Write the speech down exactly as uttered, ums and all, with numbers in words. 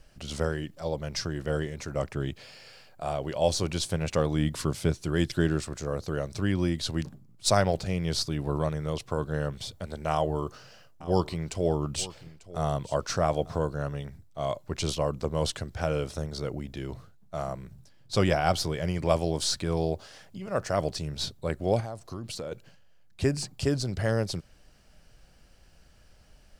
just very elementary, very introductory. Uh, we also just finished our league for fifth through eighth graders, which are our three-on-three league. So we simultaneously were running those programs, and then now we're working towards um, our travel programming, uh, which is our the most competitive things that we do. Um, so yeah, absolutely. Any level of skill, even our travel teams, like we'll have groups that kids, kids and parents and